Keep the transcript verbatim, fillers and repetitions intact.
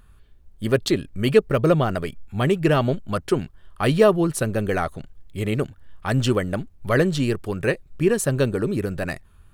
இவற்றில் மிகப் பிரபலமானவை மணிகிராமம் மற்றும் அய்யாவோல் சங்கங்களாகும், எனினும் அஞ்சுவண்ணம், வளஞ்சியர் போன்ற பிற சங்கங்களும் இருந்தன.